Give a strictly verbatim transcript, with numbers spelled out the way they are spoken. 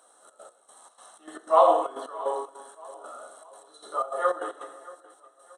you could probably throw uh, just about every